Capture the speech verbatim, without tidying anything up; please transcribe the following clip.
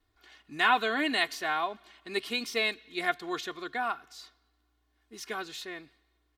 Now they're in exile, and the king's saying, you have to worship other gods. These gods are saying,